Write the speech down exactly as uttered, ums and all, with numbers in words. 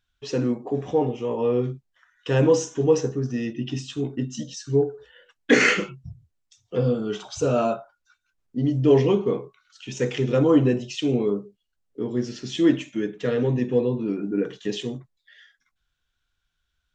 à le comprendre. Genre, euh, carrément, c'est- pour moi, ça pose des, des questions éthiques souvent. Euh, je trouve ça limite dangereux, quoi. Parce que ça crée vraiment une addiction euh, aux réseaux sociaux et tu peux être carrément dépendant de, de l'application.